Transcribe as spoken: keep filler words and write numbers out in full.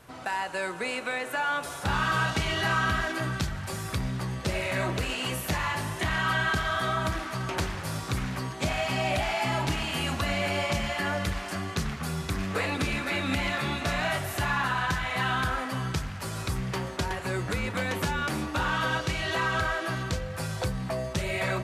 By the rivers of Babylon, there we sat down. Yeah, we wept when we remembered Zion. By the rivers of